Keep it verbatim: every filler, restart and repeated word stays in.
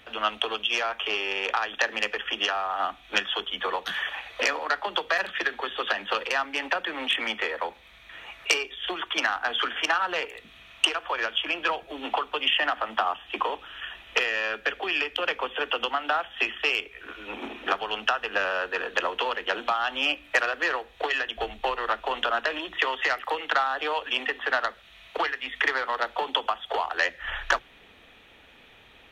ad un'antologia che ha il termine perfidia nel suo titolo. È un racconto perfido in questo senso, è ambientato in un cimitero e sul, tina- sul finale tira fuori dal cilindro un colpo di scena fantastico, eh, per cui il lettore è costretto a domandarsi se mh, la volontà del, del, dell'autore, di Albani, era davvero quella di comporre un racconto natalizio o se al contrario l'intenzione era quella di scrivere un racconto pasquale.